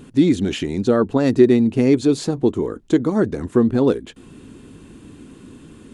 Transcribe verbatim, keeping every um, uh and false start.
These machines are planted in caves of sepulture to guard them from pillage.